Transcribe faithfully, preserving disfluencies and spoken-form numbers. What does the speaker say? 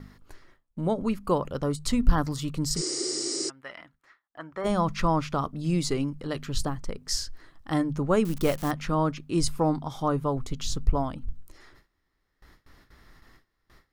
And what we've got are those two paddles you can see there, and they are charged up using electrostatics. And the way we get that charge is from a high voltage supply.